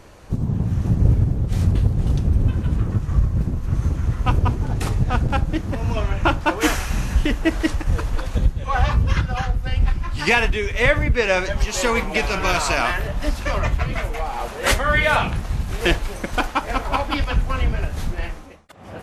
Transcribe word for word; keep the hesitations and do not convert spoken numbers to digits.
You got to do every bit of it just so we can get the bus out. It's going to take a while. Hurry up. I'll be about twenty minutes.